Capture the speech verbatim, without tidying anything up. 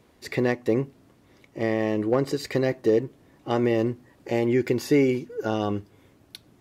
It's connecting, and once it's connected, I'm in, and you can see um,